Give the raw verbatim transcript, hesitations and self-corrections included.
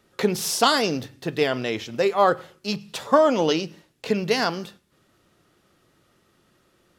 consigned to damnation. They are eternally condemned